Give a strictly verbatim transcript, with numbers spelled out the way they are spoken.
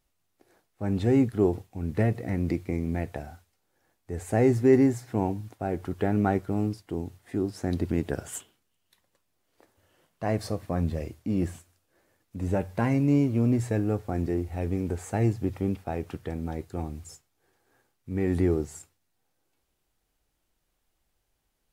Fungi grow on dead and decaying matter. Their size varies from five to ten microns to few centimeters. Types of fungi is, these are tiny unicellular fungi having the size between five to ten microns. Mildews.